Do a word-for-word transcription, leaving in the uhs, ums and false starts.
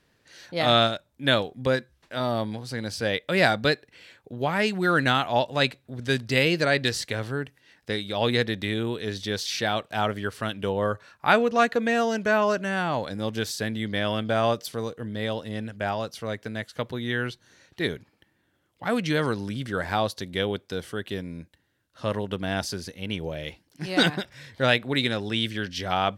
Yeah. Uh, no, but um, what was I going to say? Oh, yeah, but why we're not all... Like, the day that I discovered that all you had to do is just shout out of your front door, I would like a mail-in ballot now, and they'll just send you mail-in ballots for or mail-in ballots for, like, the next couple of years. Dude, why would you ever leave your house to go with the freaking huddle to masses anyway? Yeah. You're like, what, are you going to leave your job